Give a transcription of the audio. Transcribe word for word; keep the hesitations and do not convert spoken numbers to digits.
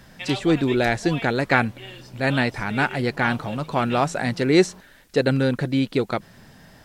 จะช่วยดูแลซึ่งกันและกันและในฐานะอัยการของนครลอสแอนเจลิสจะดำเนินคดีเกี่ยวกับ